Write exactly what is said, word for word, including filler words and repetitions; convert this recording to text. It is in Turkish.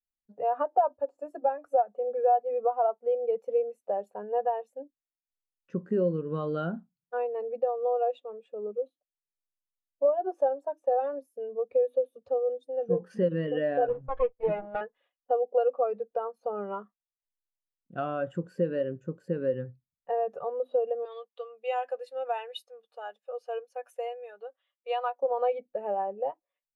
E, hatta patatesi ben kızartayım, güzelce bir baharatlayayım getireyim istersen. Ne dersin? Çok iyi olur valla. Aynen, bir de onunla uğraşmamış oluruz. Bu arada sarımsak sever misin? Bu köri soslu tavuğun içinde Çok severim. sarımsak ekliyorum ben. Tavukları koyduktan sonra. Aa, çok severim, çok severim. Evet, onu da söylemeyi unuttum. Bir arkadaşıma vermiştim bu tarifi. O sarımsak sevmiyordu. Bir an aklım ona gitti herhalde.